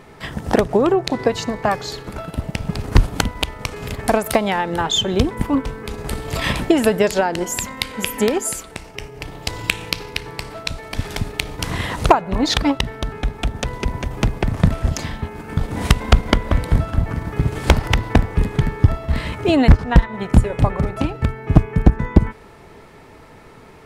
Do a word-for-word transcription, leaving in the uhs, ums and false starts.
Другую руку точно так же. Разгоняем нашу лимфу. И задержались здесь, под мышкой. И начинаем бить себя по груди.